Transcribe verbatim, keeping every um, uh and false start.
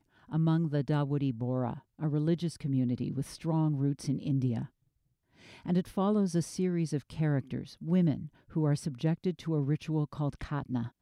among the Dawoodi Bohra, a religious community with strong roots in India. And it follows a series of characters, women, who are subjected to a ritual called Khatna,